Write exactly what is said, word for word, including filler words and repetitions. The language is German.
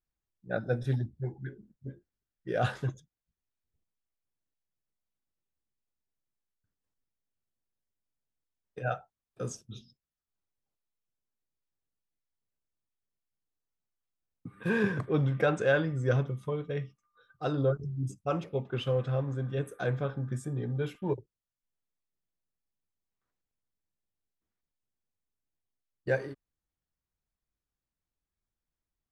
Ja, natürlich. Ja, ja, das. Und ganz ehrlich, sie hatte voll recht. Alle Leute, die SpongeBob geschaut haben, sind jetzt einfach ein bisschen neben der Spur. Ja, ich,